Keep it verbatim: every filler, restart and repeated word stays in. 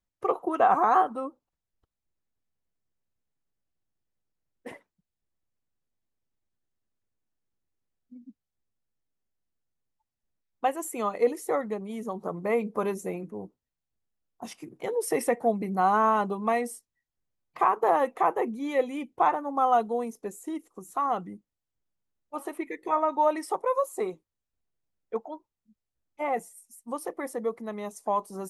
procurado. Mas assim, ó, eles se organizam também, por exemplo, acho que, eu não sei se é combinado, mas cada, cada guia ali para numa lagoa em específico, sabe? Você fica com a lagoa ali só para você. Eu, con- é, s- você percebeu que nas minhas fotos,